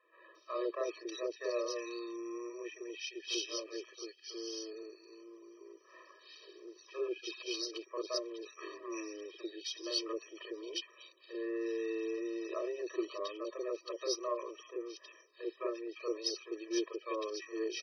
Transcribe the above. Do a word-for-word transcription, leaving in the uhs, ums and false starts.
ale ta cywilizacja musi mieć przesłany, który przede wszystkim sportami fizycznymi, lotniczymi, ale nie tylko. Natomiast na pewno w tym planie miejscowym nie przewiduje to, co się